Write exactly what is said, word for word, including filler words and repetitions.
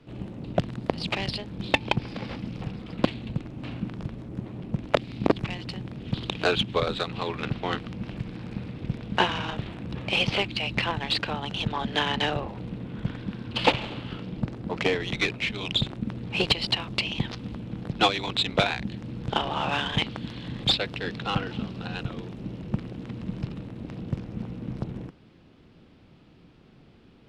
Mister President? Mister President? That's Buzz. I'm holding for him. Uh, hey, Secretary Connor's calling him on nine oh. Okay, are you getting Schultz? He just talked to him. No, he wants him back. Oh, all right. Secretary Connor's on nine oh.